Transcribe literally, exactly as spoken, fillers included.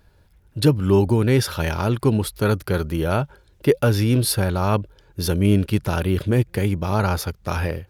جب لوگوں نے اس خیال کو مسترد کر دیا کہ عظیم سیلاب زمین کی تاریخ میں کئی بار آ سکتا ہے۔